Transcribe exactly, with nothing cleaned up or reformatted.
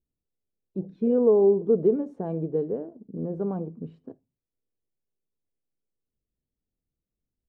İki yıl oldu değil mi sen gideli? Ne zaman gitmiştin?